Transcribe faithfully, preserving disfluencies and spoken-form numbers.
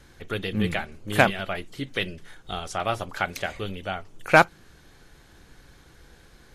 ประเด็นด้วยกันมีอะไรที่เป็นสาระสำคัญจากเรื่องนี้บ้างครับ